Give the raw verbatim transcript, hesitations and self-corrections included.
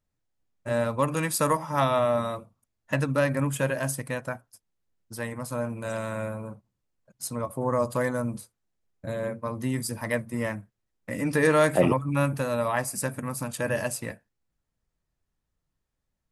آه برضو نفسي اروح آه حتت بقى جنوب شرق اسيا كده تحت، زي مثلا آه سنغافورة، تايلاند، آه مالديفز، الحاجات دي يعني. انت ايه رأيك في حلو. حوار ان انت لو عايز تسافر مثلا شرق اسيا؟